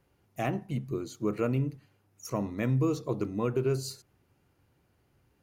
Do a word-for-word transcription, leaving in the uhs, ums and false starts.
and Peepers were running from members of the murderous